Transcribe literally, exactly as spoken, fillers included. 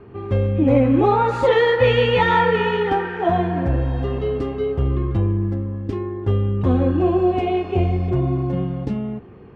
내 모습이 야위었어요.